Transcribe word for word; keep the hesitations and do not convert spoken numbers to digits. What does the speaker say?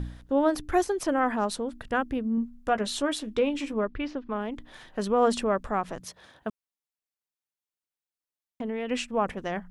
The woman's presence in our household could not be but a source of danger to our peace of mind, as well as to our profits. Henrietta should want her there.